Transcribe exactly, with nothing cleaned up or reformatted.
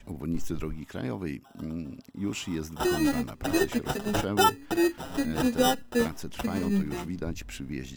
obwodnicy drogi krajowej już jest wykonywana. Prace się rozpoczęły, te prace trwają, to już widać przy wjeździe